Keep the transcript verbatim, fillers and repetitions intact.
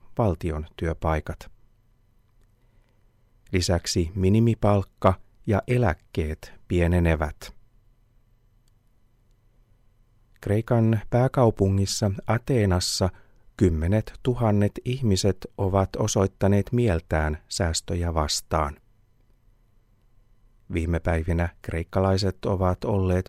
valtion työpaikat. Lisäksi minimipalkka ja eläkkeet pienenevät. Kreikan pääkaupungissa Ateenassa kymmenet tuhannet ihmiset ovat osoittaneet mieltään säästöjä vastaan. Viime päivinä kreikkalaiset ovat olleet